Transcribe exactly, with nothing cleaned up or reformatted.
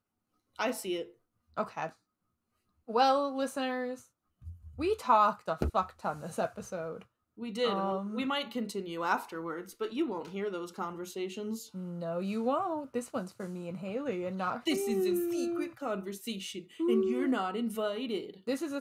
I see it. Okay. Well, listeners, we talked a fuck ton this episode. We did. Um, we might continue afterwards, but you won't hear those conversations. No, you won't. This one's for me and Haley, and not This you. Is a secret conversation, and you're not invited. This is a